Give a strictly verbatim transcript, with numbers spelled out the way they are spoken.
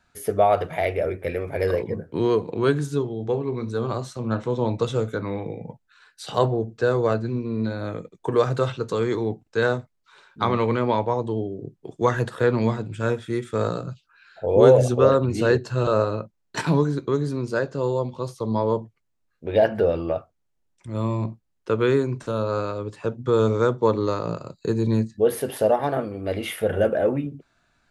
بعض بحاجه او يتكلموا في حاجه زي كده. و- ويجز وبابلو من زمان اصلا، من ألفين وتمنتاشر كانوا صحابه وبتاع، وبعدين آه، كل واحد راح لطريقه وبتاع. مم. عملوا أغنية مع بعض، وواحد خان وواحد مش عارف ايه. ف حوار ويجز حوار بقى من كبير. ساعتها ويجز ويجز من ساعتها هو مخصم مع بابلو. بجد والله. اه. طب ايه انت، بتحب الراب ولا ايه دنيتي؟ بص بصراحه انا ماليش في الراب قوي،